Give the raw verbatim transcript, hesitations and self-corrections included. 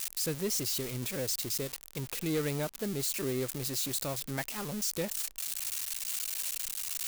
So this is your interest, he said, in clearing up the mystery of Missus Eustace Macallan's death?